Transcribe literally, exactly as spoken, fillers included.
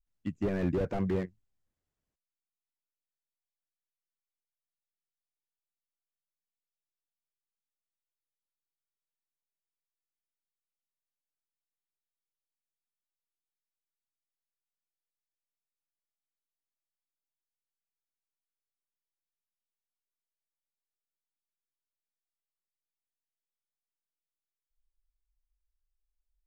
y tiene el día también.